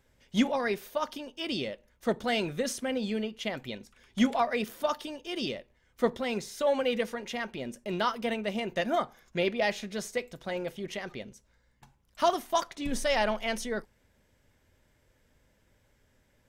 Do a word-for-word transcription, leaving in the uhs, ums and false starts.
You are a fucking idiot for playing this many unique champions. You are a fucking idiot for playing so many different champions and not getting the hint that, huh, maybe I should just stick to playing a few champions. How the fuck do you say I don't answer your